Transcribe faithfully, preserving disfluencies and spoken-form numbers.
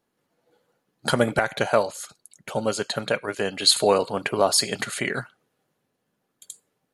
Coming back to health, Tolma's attempt at revenge is foiled when Tulasi interfere.